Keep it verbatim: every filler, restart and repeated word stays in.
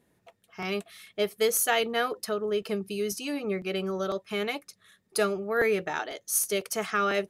Okay? If this side note totally confused you and you're getting a little panicked, don't worry about it. Stick to how I've